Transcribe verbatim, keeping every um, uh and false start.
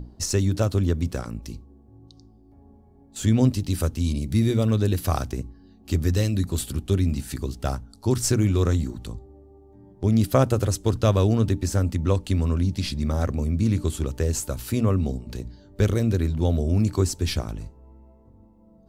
avesse aiutato gli abitanti. Sui Monti Tifatini vivevano delle fate che, vedendo i costruttori in difficoltà, corsero in loro aiuto. Ogni fata trasportava uno dei pesanti blocchi monolitici di marmo in bilico sulla testa fino al monte per rendere il Duomo unico e speciale.